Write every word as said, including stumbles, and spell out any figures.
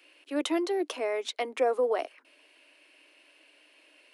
He returned to her carriage and drove away.